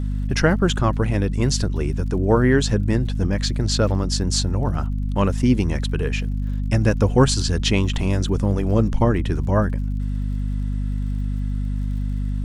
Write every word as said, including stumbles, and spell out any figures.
The trappers comprehended instantly that the warriors had been to the Mexican settlements in Sonora on a thieving expedition, and that the horses had changed hands with only one party to the bargain.